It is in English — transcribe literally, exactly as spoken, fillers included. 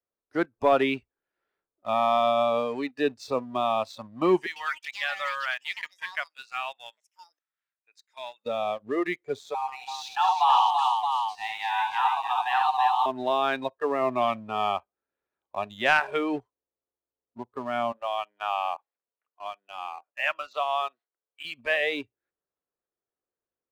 good buddy. Uh, we did some uh, some movie work together, and you can pick up his album. It's called uh, Rudy Casoni Snowballs. Online, look around on uh, on Yahoo, look around on uh, on uh, Amazon, eBay.